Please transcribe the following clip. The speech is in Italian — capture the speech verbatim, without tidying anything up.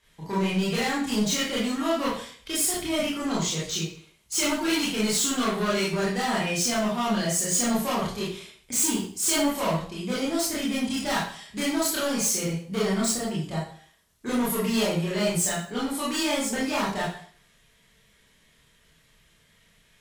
come migranti in cerca di un luogo che sappia riconoscerci. Siamo quelli che nessuno vuole guardare, siamo homeless, siamo forti. Sì, siamo forti delle nostre identità, del nostro essere, della nostra vita. L'omofobia è violenza, l'omofobia è sbagliata.